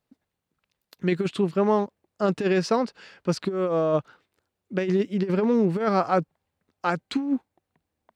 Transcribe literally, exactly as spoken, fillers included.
mais que je trouve vraiment intéressante parce que euh, bah, il est, il est vraiment ouvert à, à, à tout,